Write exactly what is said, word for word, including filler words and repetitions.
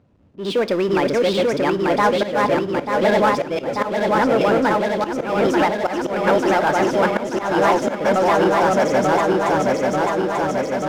Be sure to read my descriptions and without without without number one number one